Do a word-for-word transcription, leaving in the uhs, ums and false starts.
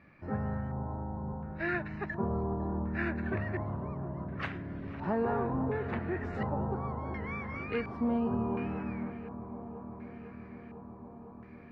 Hello, it's me.